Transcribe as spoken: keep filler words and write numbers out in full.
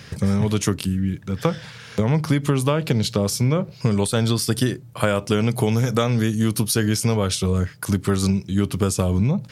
Yani o da çok iyi bir detay. Ama Clippers'dayken işte aslında Los Angeles'taki hayatlarını konu eden bir YouTube serisine başlıyorlar Clippers'ın YouTube hesabından.